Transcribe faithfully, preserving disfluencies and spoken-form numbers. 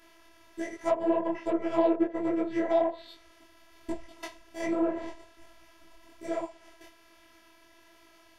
Take a couple of them, put them in all the different windows of your house. Hang on. You know.